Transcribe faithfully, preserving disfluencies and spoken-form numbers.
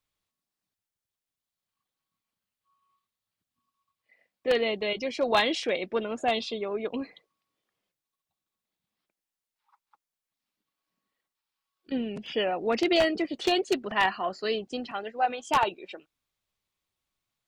对对对，就是玩水不能算是游泳。嗯，是我这边就是天气不太好，所以经常就是外面下雨什么。